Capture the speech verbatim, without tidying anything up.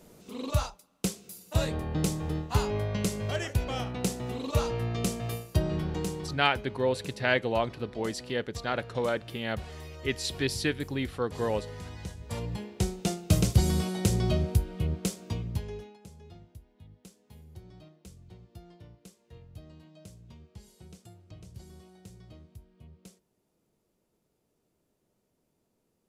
It's not the girls can tag along to the boys camp. It's not a co-ed camp. It's specifically for girls.